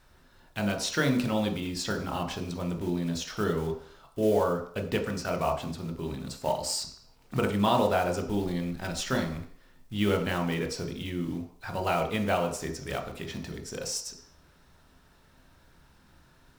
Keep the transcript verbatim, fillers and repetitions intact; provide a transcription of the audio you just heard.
And that string can only be certain options when the Boolean is true, or a different set of options when the Boolean is false. But if you model that as a Boolean and a string, you have now made it so that you have allowed invalid states of the application to exist.